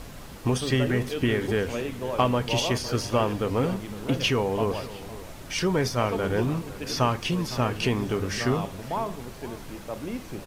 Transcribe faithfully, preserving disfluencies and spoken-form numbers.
Musibet birdir ama kişi sızlandı mı iki olur. Şu mezarların sakin sakin duruşu